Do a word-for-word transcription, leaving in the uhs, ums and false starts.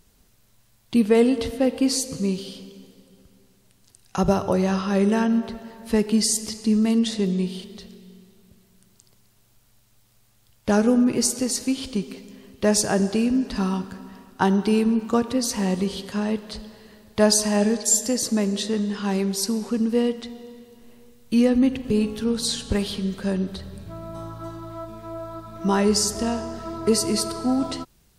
Die Welt vergisst mich, aber euer Heiland vergisst die Menschen nicht. Darum ist es wichtig, dass an dem Tag, an dem Gottes Herrlichkeit das Herz des Menschen heimsuchen wird, ihr mit Petrus sprechen könnt. Meister, es ist gut,